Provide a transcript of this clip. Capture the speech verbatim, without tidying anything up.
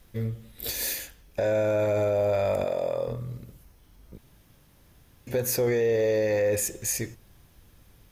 مم. Eh, penso che si, si-